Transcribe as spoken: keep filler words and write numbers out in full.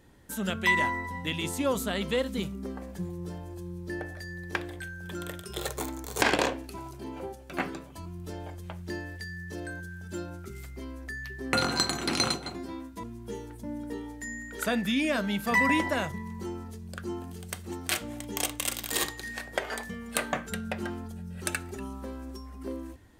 Es una pera, deliciosa y verde. Sandía, mi favorita.